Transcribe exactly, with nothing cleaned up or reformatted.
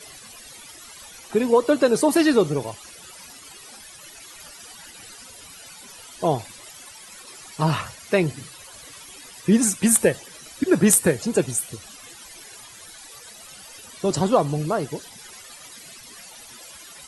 그리고 어떨 때는 소세지도 들어가. 어. 아, 땡. 비슷, 비슷해. 근데 비슷해. 진짜 비슷해. 너 자주 안 먹나, 이거?